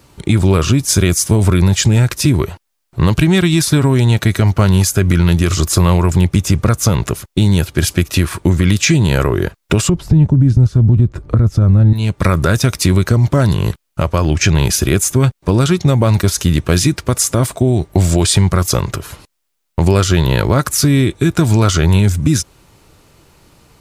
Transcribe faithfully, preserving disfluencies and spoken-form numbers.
и вложить средства в рыночные активы. Например, если рой некой компании стабильно держится на уровне пяти процентов и нет перспектив увеличения роя, то собственнику бизнеса будет рациональнее продать активы компании, а полученные средства положить на банковский депозит под ставку в восемь процентов. Вложение в акции – это вложение в бизнес.